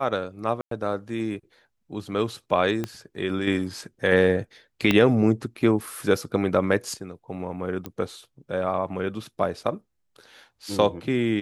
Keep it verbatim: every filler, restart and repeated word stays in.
Cara, na verdade, os meus pais, eles é, queriam muito que eu fizesse o caminho da medicina, como a maioria do, pesso- é, a maioria dos pais, sabe? Só Uhum. que